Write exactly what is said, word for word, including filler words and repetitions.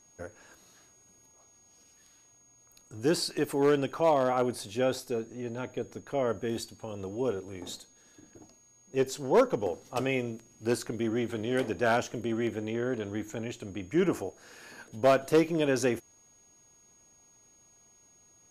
Okay. This, if it were in the car, I would suggest that you not get the car based upon the wood at least. It's workable. I mean, this can be re-veneered, the dash can be re-veneered and refinished and be beautiful. But taking it as a